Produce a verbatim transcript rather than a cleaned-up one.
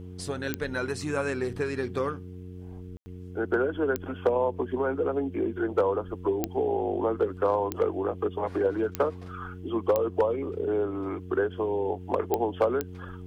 ¿Son el penal de Ciudad del Este, director? En el penal de Ciudad del Este, el sábado aproximadamente a las veintidós y treinta horas se produjo un altercado entre algunas personas pedidas libertad, resultado del cual el preso Marcos González